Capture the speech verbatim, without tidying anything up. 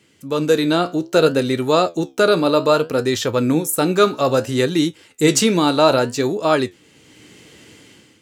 ಬಂದರಿನ ಉತ್ತರದಲ್ಲಿರುವ ಉತ್ತರ ಮಲಬಾರ್ ಪ್ರದೇಶವನ್ನು ಸಂಗಮ್ ಅವಧಿಯಲ್ಲಿ ಎಝಿಮಾಲಾ ರಾಜ್ಯವು ಆಳಿತು.